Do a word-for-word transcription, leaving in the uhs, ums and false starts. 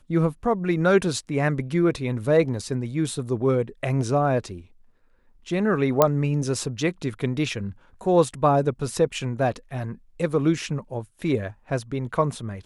You have probably noticed the ambiguity and vagueness in the use of the word anxiety. Generally, one means a subjective condition caused by the perception that an evolution of fear has been consummated.